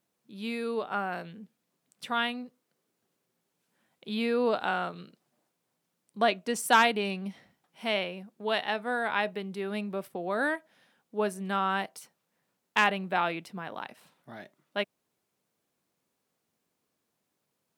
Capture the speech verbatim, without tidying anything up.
you um trying you um like deciding, hey, whatever I've been doing before was not adding value to my life. Right. Like